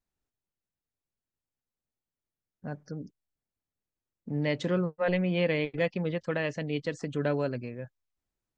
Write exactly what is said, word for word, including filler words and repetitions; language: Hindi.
हाँ तो नेचुरल वाले में ये रहेगा कि मुझे थोड़ा ऐसा नेचर से जुड़ा हुआ लगेगा।